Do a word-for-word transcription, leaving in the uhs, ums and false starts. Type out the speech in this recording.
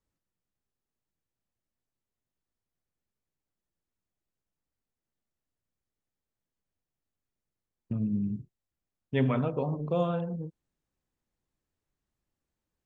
Ừ. Nhưng mà nó cũng không có.